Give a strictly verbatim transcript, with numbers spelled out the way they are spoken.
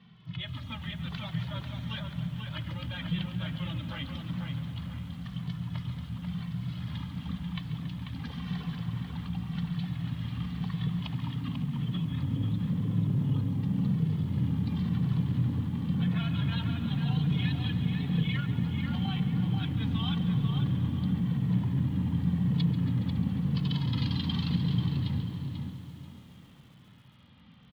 If for some reason the truck starts to flip, I can run back in, run back, put on the brake, put on the brake.